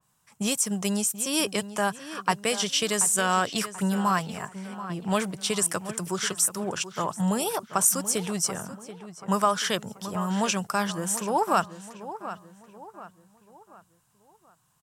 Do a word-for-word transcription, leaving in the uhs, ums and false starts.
Детям донести это, опять же, через а, их понимание. И, может быть, через какое-то волшебство, что мы, по сути, люди, мы волшебники, и мы можем каждое слово